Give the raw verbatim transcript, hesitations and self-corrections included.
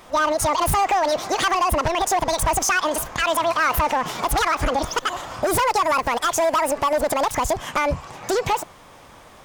Yeah, me too. And it's so cool when you, you have one of those and the boomer hits you with a big explosive shot and it just powders everywhere. Oh, it's so cool. It's, we have a lot of fun, dude. You sound like you have a lot of fun. Actually, that was that leads me to my next question. Um, do you personally...